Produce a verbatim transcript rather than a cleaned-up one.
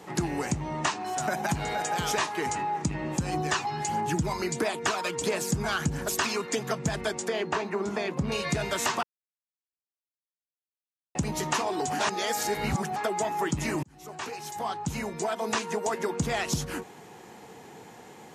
Do it. Check it. You want me back, but I guess not. I still think about the day when you left me on the spot. Pinche cholo, and the S C B was the one for you. So bitch, fuck you, I don't need you or your cash.